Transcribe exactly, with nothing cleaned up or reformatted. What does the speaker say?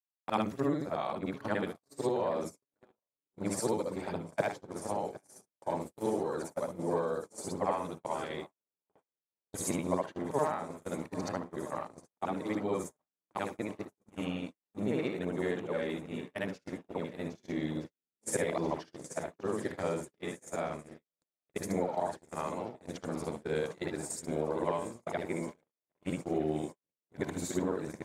And I'm through that, we kind of saw, we saw that we had better results on floors that were surrounded by perceived luxury brands than contemporary brands. And it was, I think, the, maybe in a weird way, the entry point into, say, the luxury sector, because it's, um, it's more artisanal in terms of the, it is smaller runs. I think people, the consumer is